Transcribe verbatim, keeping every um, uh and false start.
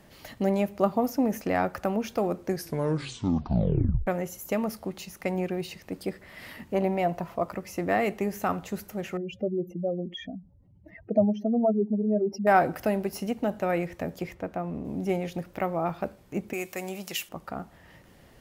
Но не в плохом смысле, а к тому, что вот ты становишься система с кучей сканирующих таких элементов вокруг себя, и ты сам чувствуешь уже, что для тебя лучше. Потому что, ну, может быть, например, у тебя кто-нибудь сидит на твоих каких-то там денежных правах, и ты это не видишь пока.